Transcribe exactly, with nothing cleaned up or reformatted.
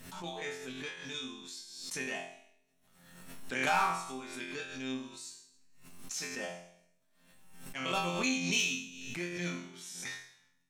Who is the good news today? The gospel is the good news today. And beloved, we need good news.